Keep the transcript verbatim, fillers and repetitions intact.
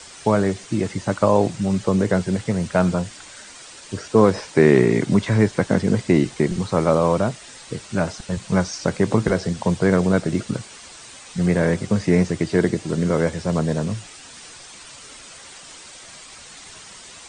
cuáles, y así he sacado un montón de canciones que me encantan. Justo, este, muchas de estas canciones que, que hemos hablado ahora, eh, las, las saqué porque las encontré en alguna película. Y mira, ve, qué coincidencia, qué chévere que tú también lo veas de esa manera, ¿no?